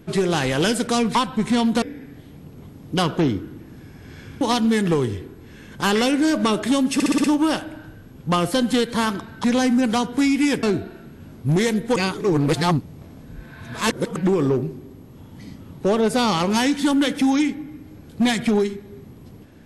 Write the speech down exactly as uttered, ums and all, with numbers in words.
chưa lại lấy sự cao phát bị khiêm ta đào pì ăn miên lùi à lấy nữa bà khiêm chúc chúc á bà sân chơi thang thì lấy miên đào pì đi ừ miên phụ đồn một năm ai đùa lúng có được sao ngày khiêm lại chui nghe chui